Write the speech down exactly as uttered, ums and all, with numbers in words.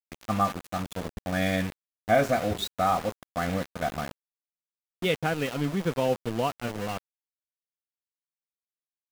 come up with some sort of plan? How does that all start? What's the framework for that, mate? Yeah, totally. I mean, we've evolved a lot over the last